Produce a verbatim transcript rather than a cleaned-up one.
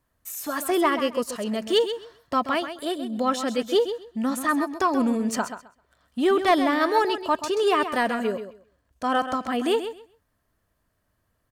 विश्वासै लागेको छैन कि तपाईँ एक वर्षदेखि नसामुक्त हुनुहुन्छ। यो एउटा लामो अनि कठिन यात्रा रह्यो, तर तपाईँले